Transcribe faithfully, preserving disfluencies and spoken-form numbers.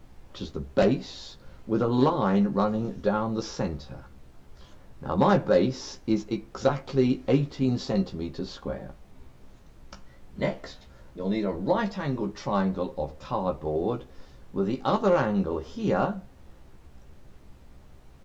as the base with a line running down the center. Now my base is exactly eighteen centimeters square. Next, you'll need a right angled triangle of cardboard with the other angle here